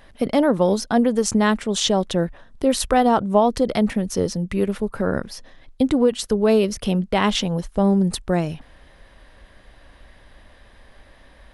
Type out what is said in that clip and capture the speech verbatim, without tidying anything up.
At intervals, under this natural shelter, there spread out vaulted entrances and beautiful curves, into which the waves came dashing with foam and spray.